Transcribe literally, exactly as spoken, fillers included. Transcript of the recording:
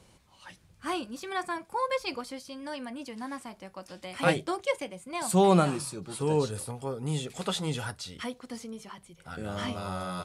はい、はい、西村さん神戸市ご出身の今にじゅうななさいということで、はい、同級生ですね。そうなんですよ。僕たちそうです。にじゅう今年にじゅうはち。はい、今年にじゅうはちです。はい、